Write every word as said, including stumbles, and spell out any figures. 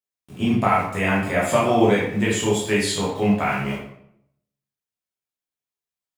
in parte anche a favore del suo stesso compagno.